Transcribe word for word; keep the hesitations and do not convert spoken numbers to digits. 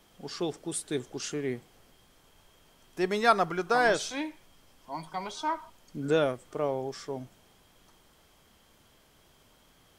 Ушел в кусты, в кушери. Ты меня наблюдаешь? Камыши? Он в камышах? Да, вправо ушел.